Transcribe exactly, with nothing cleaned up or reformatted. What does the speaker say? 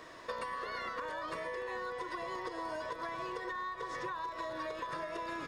I'm looking out the window at the rain and I was driving me crazy.